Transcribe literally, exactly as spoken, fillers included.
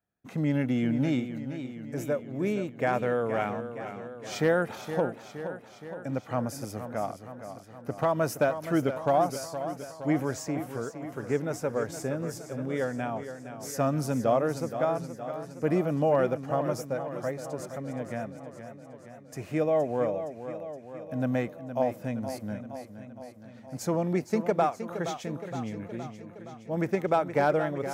Community unique is that we gather around shared hope in the promises of God. The promise that through the cross we've received for forgiveness of our sins and we are now sons and daughters of God. But even more, the promise that Christ is coming again to heal our world and to make all things new. And so when we think about Christian community, when we think about gathering with